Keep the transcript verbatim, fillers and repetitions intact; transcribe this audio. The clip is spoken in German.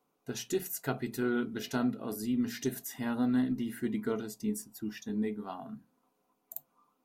Das Stiftskapitel bestand aus sieben Stiftsherren, die für die Gottesdienste zuständig waren.